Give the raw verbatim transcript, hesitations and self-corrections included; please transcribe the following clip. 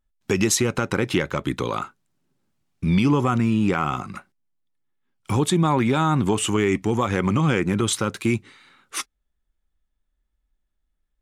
päťdesiata tretia kapitola. Milovaný Ján. Hoci mal Ján vo svojej povahe mnohé nedostatky, v